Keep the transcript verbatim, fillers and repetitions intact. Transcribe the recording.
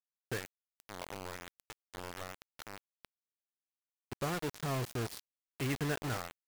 The Bible tells us, even at night,